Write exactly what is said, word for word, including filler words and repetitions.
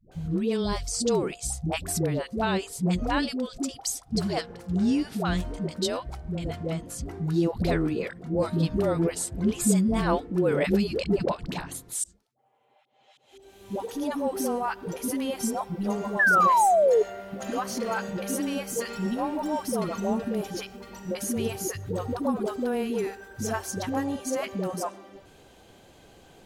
Real-life stories, expert advice, and valuable tips to help you find a job and advance your career. Work in Progress. Listen now wherever you get your podcasts. お聞きの放送は エスビーエス の日本語放送です。詳しくは エスビーエス 日本語放送のホームページ エスビーエスドットコムドットエーユー スラッシュジャパニーズへどうぞ。